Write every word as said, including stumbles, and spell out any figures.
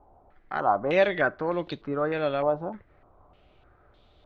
A la verga, todo lo que tiró ahí a la lava esa.